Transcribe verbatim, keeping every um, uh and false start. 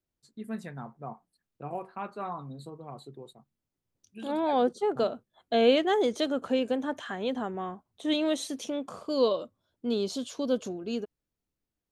一分钱拿不到，然后他这样能收多少是多少。哦，这个，哎，那你这个可以跟他谈一谈吗？就是因为试听课，你是出的主力的。